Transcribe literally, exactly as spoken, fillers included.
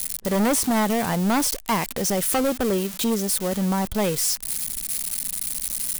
But in this matter I must act as I fully believe Jesus would in my place.